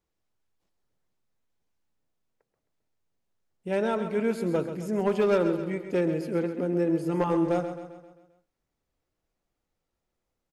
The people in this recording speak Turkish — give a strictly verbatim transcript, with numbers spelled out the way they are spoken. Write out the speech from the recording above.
Yani abi görüyorsun bak bizim hocalarımız, büyüklerimiz, öğretmenlerimiz zamanında